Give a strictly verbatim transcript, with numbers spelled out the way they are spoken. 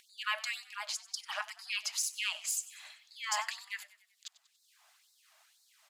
I'm doing, but I just didn't have the creative space yeah. to kind of